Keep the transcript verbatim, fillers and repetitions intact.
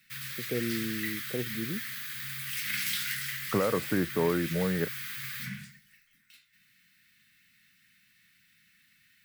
¿Es el Call of Duty? Claro, sí, soy muy